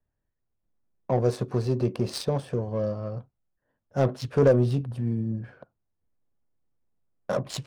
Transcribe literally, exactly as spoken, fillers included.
On va se poser des questions sur, heu, un petit peu la musique du un petit